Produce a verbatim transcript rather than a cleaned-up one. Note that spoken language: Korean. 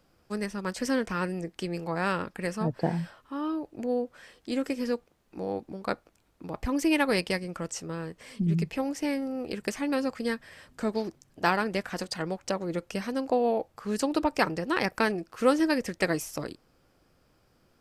부분에서만 최선을 다하는 느낌인 거야. 그래서 맞아. 아, 뭐 이렇게 계속 뭐 뭔가 뭐 평생이라고 얘기하긴 그렇지만 이렇게 음, 평생 이렇게 살면서 그냥 결국 나랑 내 가족 잘 먹자고 이렇게 하는 거 그 정도밖에 안 되나? 약간 그런 생각이 들 때가 있어.